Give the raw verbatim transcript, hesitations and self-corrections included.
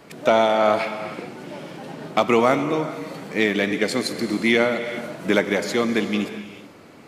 Está aprobando eh, la indicación sustitutiva de la creación del Ministerio